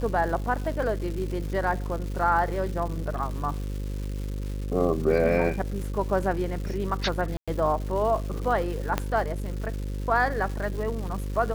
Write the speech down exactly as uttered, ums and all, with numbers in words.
bello, a parte che lo devi leggere al contrario, è già un dramma. Vabbè. Non capisco cosa viene prima, cosa viene dopo. Poi la storia è sempre quella, tre due uno, spado